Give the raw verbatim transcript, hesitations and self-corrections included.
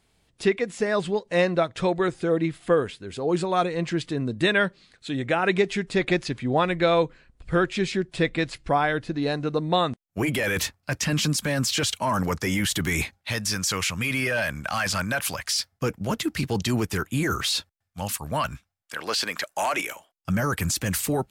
Ticket sales will end October thirty-first. There's always a lot of interest in the dinner, so you got to get your tickets. If you want to go, purchase your tickets prior to the end of the month. We get it. Attention spans just aren't what they used to be. Heads in social media and eyes on Netflix. But what do people do with their ears? Well, for one, they're listening to audio. Americans spend four